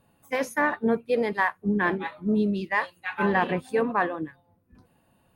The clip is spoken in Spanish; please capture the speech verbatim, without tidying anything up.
Sesa no tiene la unanimidad en la región valona.